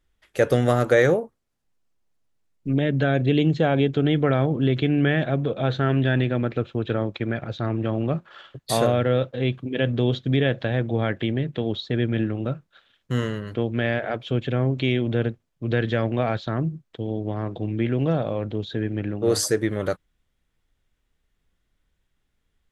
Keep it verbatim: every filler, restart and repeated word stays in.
क्या तुम वहां गए हो? मैं दार्जिलिंग से आगे तो नहीं बढ़ा हूँ, लेकिन मैं अब असम जाने का मतलब सोच रहा हूँ कि मैं असम जाऊँगा। अच्छा। और एक मेरा दोस्त भी रहता है गुवाहाटी में, तो उससे भी मिल लूँगा। हम्म। तो मैं अब सोच रहा हूँ कि उधर उधर जाऊँगा असम, तो वहाँ घूम भी लूँगा और दोस्त से भी मिल लूँगा। दोस्त से भी मुलाकात।